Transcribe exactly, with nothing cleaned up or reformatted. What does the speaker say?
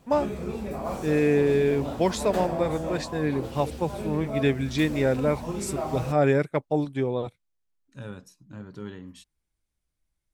Ama e, boş zamanlarında işte ne bileyim hafta sonu gidebileceğin yerler kısıtlı. Her yer kapalı diyorlar. Evet, evet öyleymiş.